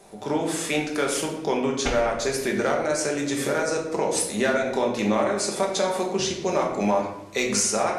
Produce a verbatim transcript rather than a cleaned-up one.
Lucru, fiindcă sub conducerea acestui Dragnea se legiferează prost. Iar în continuare o să fac ce am făcut și până acum. Exact